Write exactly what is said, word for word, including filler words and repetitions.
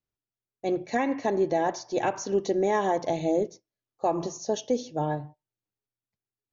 Wenn kein Kandidat die absolute Mehrheit erhält, kommt es zur Stichwahl.